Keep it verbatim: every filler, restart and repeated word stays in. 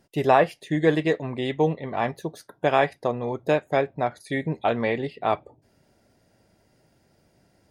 Die leicht hügelige Umgebung im Einzugsbereich der Nuthe fällt nach Süden allmählich ab.